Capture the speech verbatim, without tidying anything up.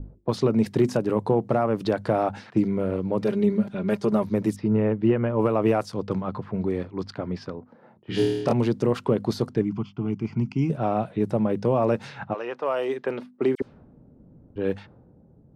posledných tridsať rokov práve vďaka tým moderným metodám v medicíne vieme oveľa viac o tom, ako funguje ľudská myseľ. Čiže tam už je trošku aj kúsok tej výpočtovej techniky a je tam aj to, ale, ale je to aj ten vplyv, že